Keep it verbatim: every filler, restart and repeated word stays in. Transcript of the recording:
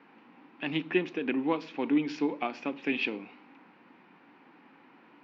and he claims that the rewards for doing so are substantial.